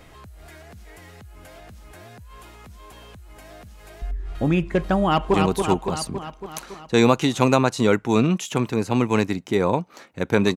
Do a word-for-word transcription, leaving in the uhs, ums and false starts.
उम्मीद करता हूँ आपको 이런 것도 좋을 것 같습니다. 자, 음악 퀴즈 정답 맞힌 열 분 추첨을 통해 선물 보내드릴게요. 에프엠